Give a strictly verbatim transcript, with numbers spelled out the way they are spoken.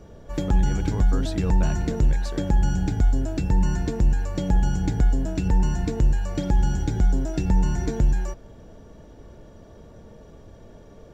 From the Imitor Versio backhand mixer.